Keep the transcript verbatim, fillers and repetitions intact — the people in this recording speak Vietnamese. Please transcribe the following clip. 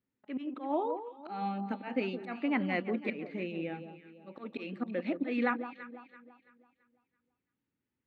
Cái biến cố, ờ, thật ra thì trong cái ngành nghề của chị thì, ờ, một câu chuyện không được happy lắm.